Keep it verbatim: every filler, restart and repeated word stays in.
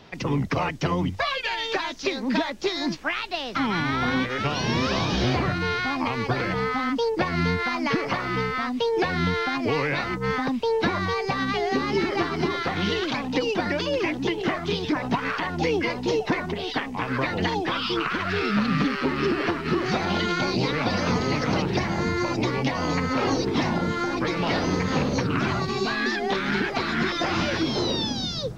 Cartoon, cartoon. Fridays. Cartoon, cartoons. Fridays.